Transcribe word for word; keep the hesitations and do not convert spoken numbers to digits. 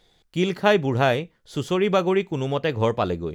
কিল খাই বুঢ়াই চুচৰি বাগৰি কোনোমতে ঘৰ পালেগৈ